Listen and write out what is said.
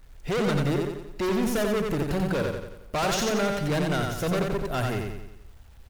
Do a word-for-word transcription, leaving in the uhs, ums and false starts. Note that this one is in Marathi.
हे मंदिर तेविसावे तीर्थंकर पार्श्वनाथ यांना समर्पित आहे.